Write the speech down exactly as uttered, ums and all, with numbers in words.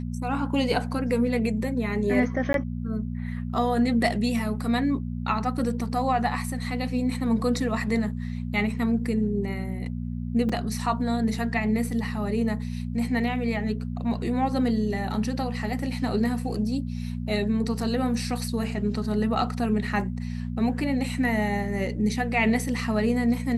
صراحة كل دي افكار جميلة جدا يعني، يا انا ريت. استفدت. اه نبدأ بيها. وكمان اعتقد التطوع ده احسن حاجة فيه ان احنا ما نكونش لوحدنا. يعني احنا ممكن آه، نبدأ بأصحابنا، نشجع الناس اللي حوالينا ان احنا نعمل يعني م- معظم الأنشطة والحاجات اللي احنا قلناها فوق دي آه، متطلبة مش شخص واحد، متطلبة اكتر من حد. فممكن ان احنا نشجع الناس اللي حوالينا ان احنا